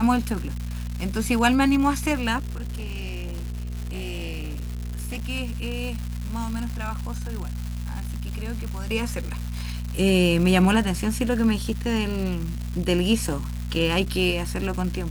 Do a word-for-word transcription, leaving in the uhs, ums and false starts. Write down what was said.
el choclo. Entonces igual me animo a hacerla porque eh, sé que es, es más o menos trabajoso igual, así que creo que podría hacerla. Eh, me llamó la atención sí lo que me dijiste del, del guiso, que hay que hacerlo con tiempo.